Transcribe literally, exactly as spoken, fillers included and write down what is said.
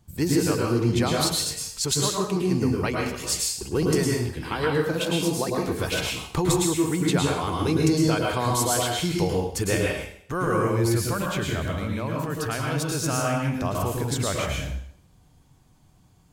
Visit other leading job sites, so start looking in the right place. With LinkedIn, you can hire professionals like a professional. Post your free job on linkedin.com slash people today. Burrow is a furniture company known for timeless design and thoughtful construction.